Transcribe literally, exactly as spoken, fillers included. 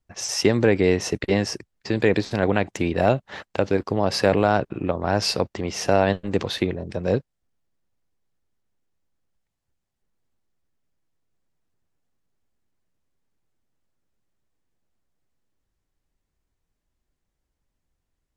Siempre que se piense, siempre que pienso en alguna actividad, trato de cómo hacerla lo más optimizadamente posible, ¿entendés?